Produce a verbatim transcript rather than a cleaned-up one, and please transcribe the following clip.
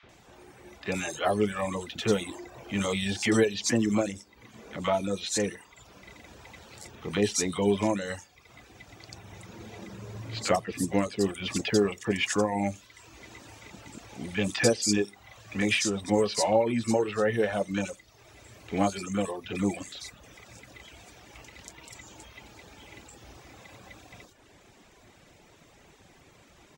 then I really don't know what to tell you. You know, you just get ready to spend your money and buy another stator. But basically it goes on there, stop it from going through. This material is pretty strong. We've been testing it, make sure it's going. So all these motors right here have them in them. The ones in the middle, the new ones.